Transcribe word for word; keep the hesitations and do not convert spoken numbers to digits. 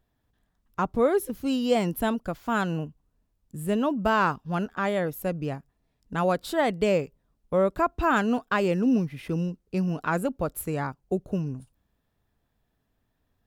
Aporisifo yi yɛ ntam kafaa no dze no baa hɔn ayaresabea, na wɔkyerɛɛ dɛ wɔreka paa no ayɛ no mu nhwehwɛmu ehu adze pɔtee a okum no.